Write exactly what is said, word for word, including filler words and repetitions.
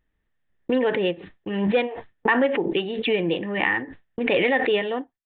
Mình có thể um, dành ba mươi phút để di chuyển đến Hội An, mình thấy rất là tiện luôn.